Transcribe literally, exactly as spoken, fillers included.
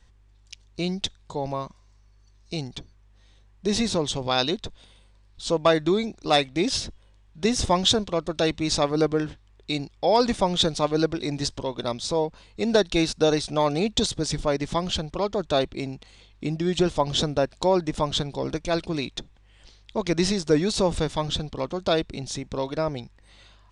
int comma int. This is also valid. So by doing like this, this function prototype is available in all the functions available in this program. So in that case, there is no need to specify the function prototype in individual function that called the function called the calculate. Okay, this is the use of a function prototype in C programming.